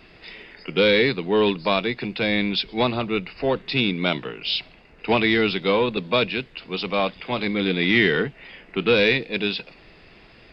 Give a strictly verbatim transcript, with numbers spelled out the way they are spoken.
Today, the world body contains one hundred fourteen members. Twenty years ago, the budget was about twenty million a year. Today, it is